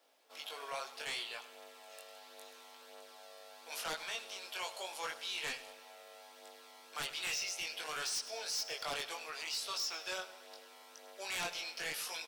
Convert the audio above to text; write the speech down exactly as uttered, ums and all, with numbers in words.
Capitolul al treilea. Un fragment dintr-o convorbire, mai bine zis dintr-un răspuns pe care Domnul Hristos îl dă uneia dintre fruntașii